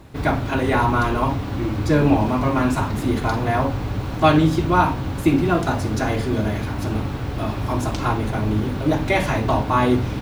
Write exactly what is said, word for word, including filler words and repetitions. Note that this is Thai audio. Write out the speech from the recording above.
กับภรรยามาเนาะเจอหมอมาประมาณ สามถึงสี่ ครั้งแล้วตอนนี้คิดว่าสิ่งที่เราตัดสินใจคืออะไรครับสำหรับความสัมพันธ์ในครั้งนี้เราอยากแก้ไขต่อไป